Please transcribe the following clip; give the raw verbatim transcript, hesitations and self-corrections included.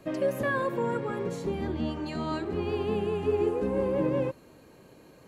to sell for one shilling your ring.